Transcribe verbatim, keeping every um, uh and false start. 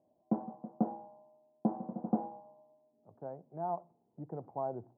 Okay, now you can apply this